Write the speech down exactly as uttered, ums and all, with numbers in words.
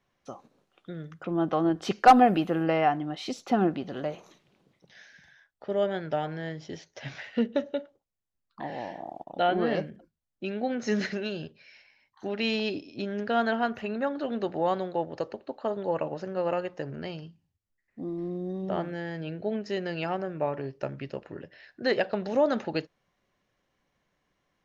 음. 그러면 너는 직감을 믿을래? 아니면 시스템을 믿을래? 그러면 나는 시스템을. 어, 나는 왜? 인공지능이 우리 인간을 한 백 명 정도 모아놓은 것보다 똑똑한 거라고 생각을 하기 때문에 음, 나는 인공지능이 하는 말을 일단 믿어볼래. 근데 약간 물어는 보겠지.